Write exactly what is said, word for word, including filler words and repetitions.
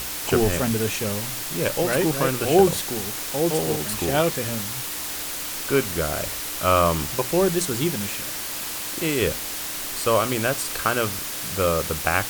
school Japan. friend of the show. Yeah, old right? school friend right? of the old show. School. Old, old school. Old school. Shout out to him. Good guy. Um, Before this was even a show. Yeah, yeah. So, I mean, that's kind of the the back